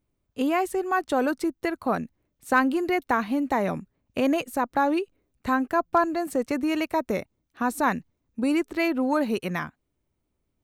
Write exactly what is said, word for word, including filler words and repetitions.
ᱮᱭᱟᱭ ᱥᱮᱨᱢᱟ ᱪᱚᱞᱚᱛᱪᱤᱛᱟᱹᱨ ᱠᱷᱚᱱ ᱥᱟᱹᱜᱤᱧ ᱨᱮ ᱛᱟᱦᱮᱱ ᱛᱟᱭᱚᱢ, ᱮᱱᱮᱪ ᱥᱟᱯᱲᱟᱣᱤᱡ ᱛᱷᱟᱝᱠᱟᱯᱯᱟᱱ ᱨᱮᱱ ᱥᱮᱪᱮᱫᱤᱭᱟᱹ ᱞᱮᱠᱟᱛᱮ ᱦᱟᱥᱟᱱ ᱵᱤᱨᱤᱛ ᱨᱮᱭ ᱨᱩᱣᱟᱹᱲ ᱦᱮᱡ ᱮᱱᱟ ᱾